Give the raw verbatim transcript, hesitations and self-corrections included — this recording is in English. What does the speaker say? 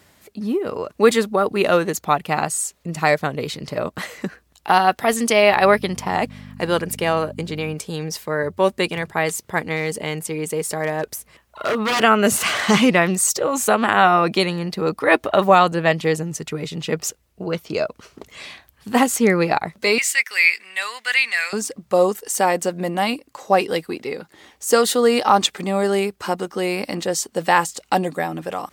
you, which is what we owe this podcast's entire foundation to. Uh, present day, I work in tech. I build and scale engineering teams for both big enterprise partners and Series A startups. But on the side, I'm still somehow getting into a grip of wild adventures and situationships with you. Thus, here we are. Basically, nobody knows both sides of midnight quite like we do. Socially, entrepreneurially, publicly, and just the vast underground of it all.